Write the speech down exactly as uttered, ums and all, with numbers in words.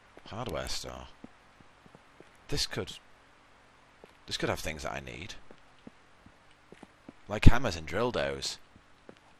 Hardware store. This could... This could have things that I need. Like hammers and drill dows.